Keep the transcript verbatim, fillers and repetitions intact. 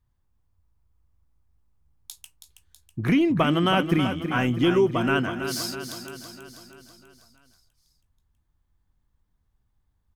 Green banana tree and yellow bananas.